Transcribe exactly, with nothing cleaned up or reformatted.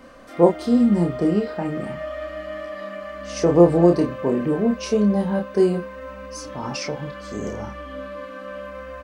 спокійне дихання, що виводить болючий негатив з вашого тіла.